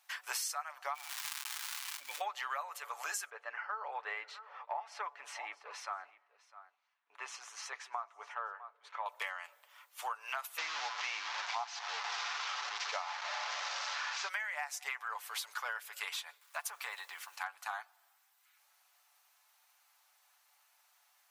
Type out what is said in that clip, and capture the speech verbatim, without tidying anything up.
the Son of God. And behold, your relative Elizabeth in her old age also conceived a son. This is the sixth month with her. It was called barren. For nothing will be impossible with God. So Mary asked Gabriel for some clarification. That's okay to do from time to time.